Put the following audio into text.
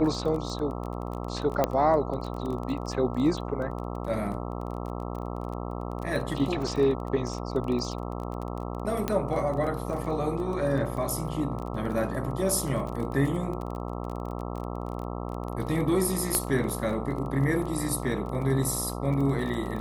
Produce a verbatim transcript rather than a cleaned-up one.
evolução do seu, do seu cavalo, quanto do seu bispo, né? Tá. É, tipo... O que, que você pensa sobre isso? Não, então, agora que tu tá falando, é, faz sentido, na verdade. É porque assim, ó, eu tenho... Eu tenho dois desesperos, cara. O, o primeiro desespero, quando, eles, quando ele, ele